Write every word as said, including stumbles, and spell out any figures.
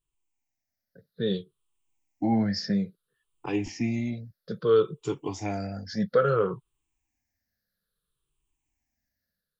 Sí, uy, sí. Ahí sí, te puedo- te- o sea, sí, para,